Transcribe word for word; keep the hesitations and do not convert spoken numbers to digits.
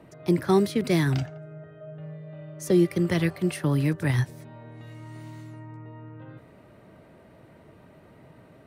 and calms you down so you can better control your breath.